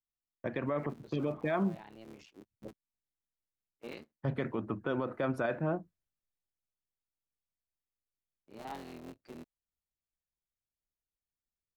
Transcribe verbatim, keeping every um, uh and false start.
فاكر بقى كنت بتقبض بصراحة كام؟ يعني مش ايه. فاكر كنت بتقبض كام ساعتها؟ يعني ممكن